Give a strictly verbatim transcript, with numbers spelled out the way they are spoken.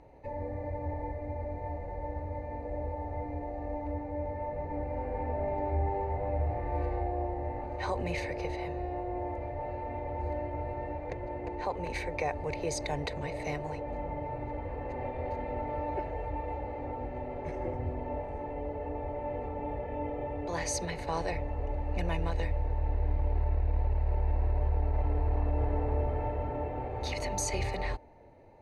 Help me forgive him. Help me forget what he's done to my family. Bless my father and my mother. Keep them safe and healthy.